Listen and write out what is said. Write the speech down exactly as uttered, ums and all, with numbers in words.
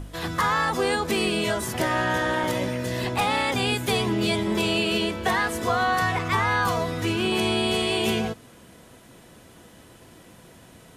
I will be your sky. Anything you need, that's what I'll be.